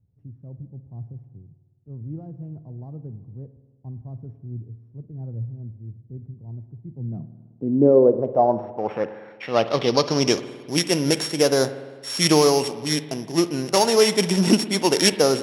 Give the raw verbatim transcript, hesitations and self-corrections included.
to sell people processed food. They're realizing a lot of the grip on processed food is slipping out of the hands of these big conglomerates because people know. They know, like, McDonald's is bullshit. So they're like, okay, what can we do? We can mix together seed oils, wheat, and gluten. The only way you could convince people to eat those